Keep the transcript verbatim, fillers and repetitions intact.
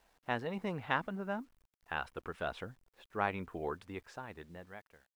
Has anything happened to them? Asked the professor, striding towards the excited Ned Rector.